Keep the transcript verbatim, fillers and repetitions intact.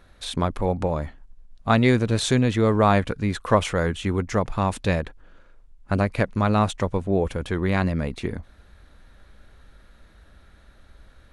My poor boy, I knew that as soon as you arrived at these crossroads you would drop half dead, and I kept my last drop of water to reanimate you.